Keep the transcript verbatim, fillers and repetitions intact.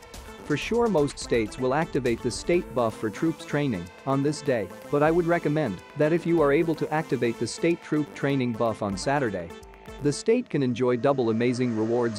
For sure most states will activate the state buff for troops training on this day, but I would recommend that if you are able to activate the state troop training buff on Saturday, the state can enjoy double amazing rewards